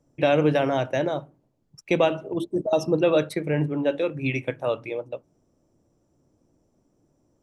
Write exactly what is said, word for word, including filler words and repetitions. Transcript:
Guitar बजाना आता है ना, उसके बाद उसके पास मतलब अच्छे फ्रेंड्स बन जाते हैं और भीड़ इकट्ठा होती है मतलब।